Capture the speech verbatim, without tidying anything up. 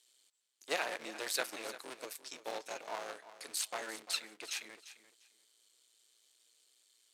Yeah, I mean, there's definitely a group of people that are conspiring to get you